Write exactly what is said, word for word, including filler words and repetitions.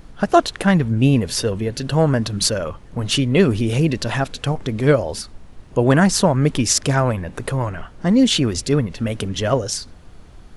I thought it kind of mean of Sylvia to torment him so, when she knew he hated to have to talk to girls. But when I saw Mickey scowling at the corner, I knew she was doing it to make him jealous.